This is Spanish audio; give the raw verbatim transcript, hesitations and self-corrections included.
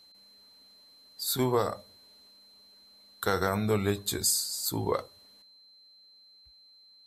¡ suba! ¡ cagando leches , suba !